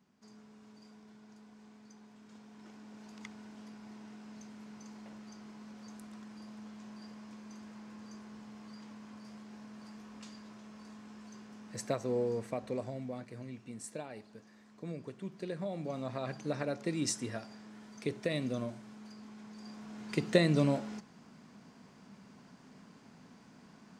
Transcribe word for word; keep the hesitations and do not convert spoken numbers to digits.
È stato fatto la combo anche con il pinstripe. Comunque tutte le combo hanno la caratteristica che tendono che tendono